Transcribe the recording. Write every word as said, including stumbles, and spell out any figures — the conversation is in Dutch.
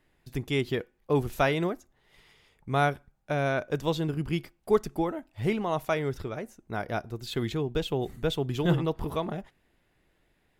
het een keertje over Feyenoord. Maar uh, het was in de rubriek Korte Corner. Helemaal aan Feyenoord gewijd. Nou ja, dat is sowieso best wel, best wel bijzonder ja. in dat programma. Hè?